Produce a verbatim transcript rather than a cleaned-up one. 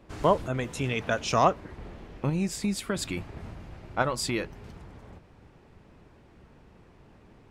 Well, M eighteen ate that shot. Well, he's, he's frisky. I don't see it.